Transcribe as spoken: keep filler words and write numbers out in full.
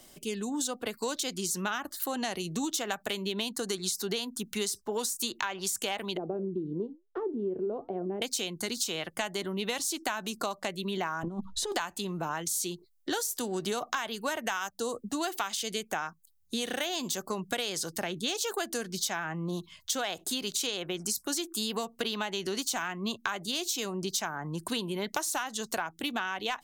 che l'uso precoce di smartphone riduce l'apprendimento degli studenti più esposti agli schermi da bambini? A dirlo è una recente ricerca dell'Università Bicocca di Milano su dati invalsi. Lo studio ha riguardato due fasce d'età. Il range compreso tra i dieci e i quattordici anni, cioè chi riceve il dispositivo prima dei dodici anni, a dieci e undici anni, quindi nel passaggio tra primaria